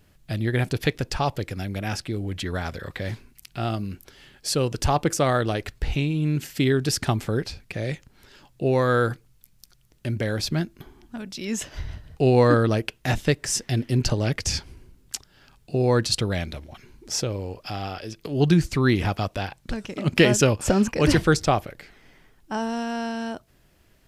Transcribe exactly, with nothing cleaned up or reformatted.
and you're going to have to pick the topic, and I'm going to ask you a would you rather, okay? Um, so the topics are like pain, fear, discomfort, okay? Or embarrassment. Oh, geez. Or like ethics and intellect, or just a random one. So uh, we'll do three. How about that? Okay. Okay. That so sounds good. What's your first topic? Uh,